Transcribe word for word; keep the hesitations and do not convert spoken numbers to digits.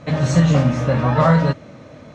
decisions that regardless